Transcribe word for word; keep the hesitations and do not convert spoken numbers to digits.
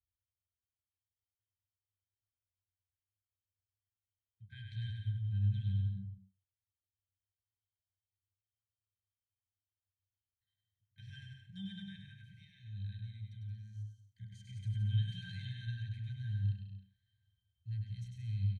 No, bueno, me refería al director, es, creo que es Christopher Nolan, es la, la que van a, la que este,